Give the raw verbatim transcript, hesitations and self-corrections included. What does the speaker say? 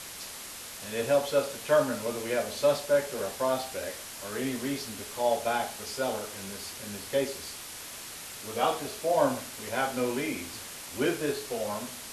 And it helps us determine whether we have a suspect or a prospect or any reason to call back the seller in this in these cases. Without this form, we have no leads. With this form,